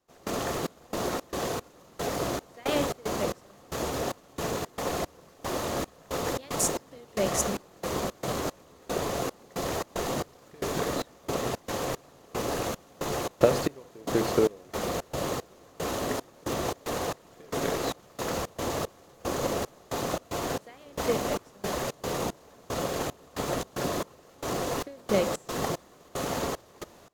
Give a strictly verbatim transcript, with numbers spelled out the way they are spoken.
Saya ist Ölwechsel. Jetzt Bildwechsel. Das ist die noch Bildwechsel. Bildwechsel.